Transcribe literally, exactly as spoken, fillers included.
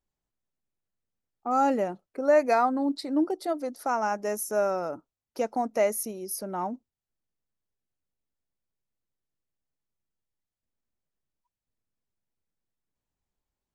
Olha, que legal, não ti- nunca tinha ouvido falar dessa que acontece isso, não.